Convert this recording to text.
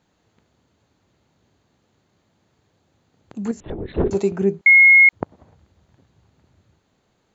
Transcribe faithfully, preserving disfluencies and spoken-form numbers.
быстро вышли из этой игры